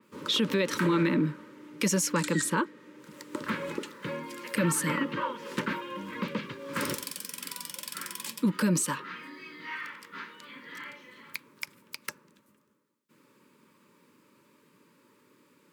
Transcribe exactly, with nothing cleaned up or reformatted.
Je peux être moi-même. Que ce soit comme ça, comme ça, ou comme ça.